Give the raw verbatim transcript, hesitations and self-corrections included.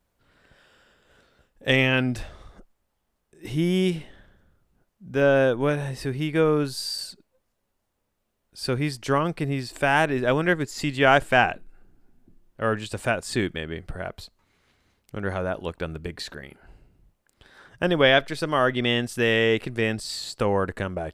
And he, the, what, so he goes, so he's drunk and he's fat. I wonder if it's C G I fat or just a fat suit, maybe, perhaps. I wonder how that looked on the big screen. Anyway, after some arguments, they convince Thor to come back